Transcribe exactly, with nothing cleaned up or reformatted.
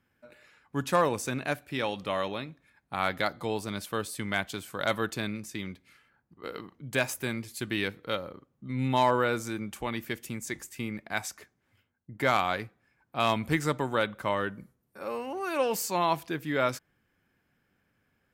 Richarlison, F P L darling, uh, got goals in his first two matches for Everton, seemed uh, destined to be a, a Mahrez in twenty fifteen sixteen-esque guy. Um, picks up a red card. A little soft if you ask.